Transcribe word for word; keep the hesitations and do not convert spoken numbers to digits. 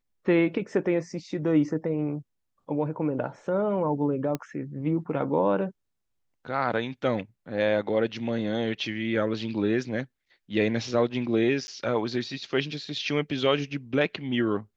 Você- O que que você tem assistido aí? Você tem alguma recomendação, algo legal que você viu por agora? Cara, então, é, agora de manhã eu tive aulas de inglês, né? E aí nessas aulas de inglês, ah, o exercício foi a gente assistir um episódio de Black Mirror.